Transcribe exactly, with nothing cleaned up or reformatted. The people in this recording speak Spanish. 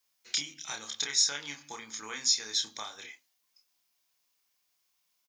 Ki a los tres años por influencia de su padre.